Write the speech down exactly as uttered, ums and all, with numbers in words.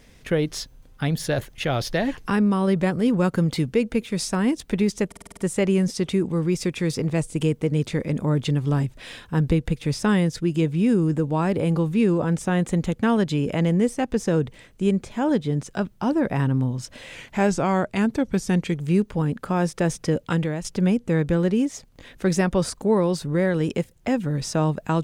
Traits. I'm Seth Shostak. I'm Molly Bentley. Welcome to Big Picture Science, produced at the SETI Institute, where researchers investigate the nature and origin of life. On Big Picture Science, we give you the wide-angle view on science and technology, and in this episode, the intelligence of other animals. Has our anthropocentric viewpoint caused us to underestimate their abilities? For example, squirrels rarely, if ever, solve algebra